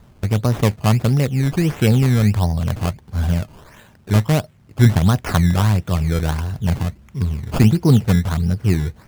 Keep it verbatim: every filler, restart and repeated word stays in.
เราจะประสบความสำเร็จมีชื่อเสียงมีเงินทองนะครับนะฮะแล้วก็คุณสามารถทำได้ก่อนเวลานะครับสิ่งที่คุณควรทำก็คือ